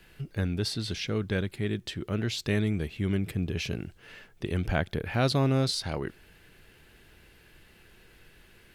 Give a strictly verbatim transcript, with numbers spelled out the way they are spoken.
and this is a show dedicated to understanding the human condition, the impact it has on us, how we